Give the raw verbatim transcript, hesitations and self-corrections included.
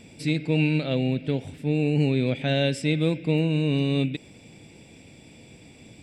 أو تخفوه يحاسبكم